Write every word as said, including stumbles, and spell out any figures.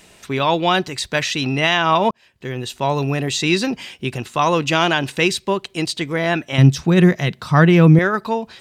We all want, especially now during this fall and winter season. You can follow John on Facebook, Instagram, and Twitter at Cardio Miracle.